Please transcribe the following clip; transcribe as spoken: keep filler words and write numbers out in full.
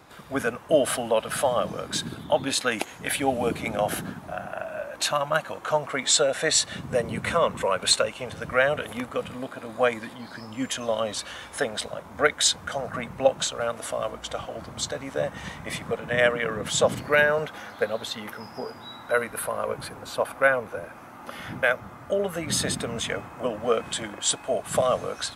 with an awful lot of fireworks. Obviously, if you're working off uh, tarmac or concrete surface, then you can't drive a stake into the ground, and you've got to look at a way that you can utilise things like bricks, concrete blocks around the fireworks to hold them steady there. If you've got an area of soft ground, then obviously you can put, bury the fireworks in the soft ground there. Now, all of these systems, you know, will work to support fireworks